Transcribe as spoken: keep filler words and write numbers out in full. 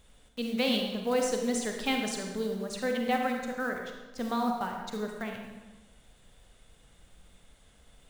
In vain the voice of Mister Canvasser Bloom was heard endeavoring to urge, to mollify, to refrain.